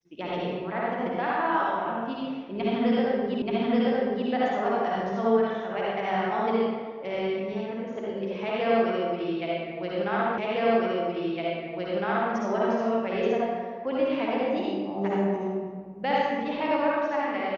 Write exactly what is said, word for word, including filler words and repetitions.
يعني المُرتّب بتاعها أو قصدي إن إحنا نقدر نجيب إن إحنا نقدر نجيب بقى سواء مصوّر، سواء model آآ إن هي تلبس ال الحاجة و ويعني و ونعرف الحاجة و ويعني و ونعرف نصوّرها صور كويسة، كل الحاجات دي. أيوه، ف أيوه فاهمة. بس في حاجة برضه سهلة